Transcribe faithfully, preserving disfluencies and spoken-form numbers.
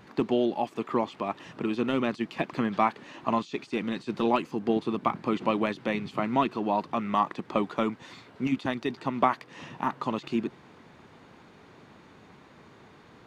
the ball off the crossbar, but it was the Nomads who kept coming back, and on sixty-eight minutes a delightful ball to the back post by Wes Baines found Michael Wild unmarked to poke home. Newtown did come back at Connah's Quay, but